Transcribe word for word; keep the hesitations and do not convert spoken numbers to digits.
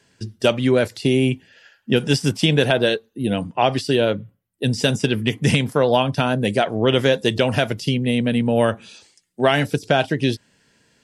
W F T, you know, this is a team that had a, you know, obviously a insensitive nickname for a long time. They got rid of it. They don't have a team name anymore. Ryan Fitzpatrick is